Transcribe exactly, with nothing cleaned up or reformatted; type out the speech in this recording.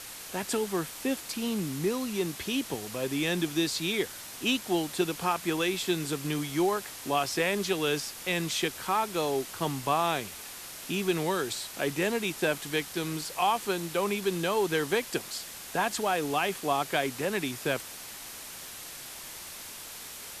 That's over fifteen million people by the end of this year, equal to the populations of New York, Los Angeles, and Chicago combined. Even worse, identity theft victims often don't even know they're victims. That's why LifeLock Identity Theft